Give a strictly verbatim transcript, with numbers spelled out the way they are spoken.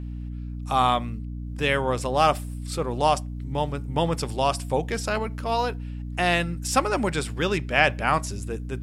Um, there was a lot of sort of lost moment moments of lost focus, I would call it, and some of them were just really bad bounces that that